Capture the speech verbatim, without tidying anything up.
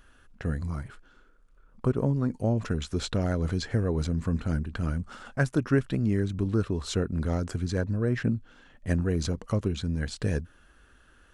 during life, but only alters the style of his heroism from time to time, as the drifting years belittle certain gods of his admiration and raise up others in their stead.